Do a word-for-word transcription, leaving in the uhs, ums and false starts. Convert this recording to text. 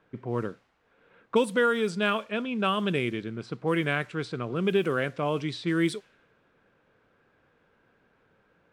Porter. Goldsberry is now Emmy nominated in the supporting actress in a limited or anthology series